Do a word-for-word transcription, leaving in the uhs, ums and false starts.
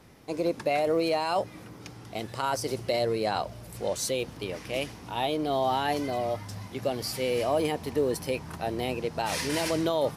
Negative battery out and positive battery out for safety, okay? I know, I know. You're gonna say all you have to do is take a negative out. You never know.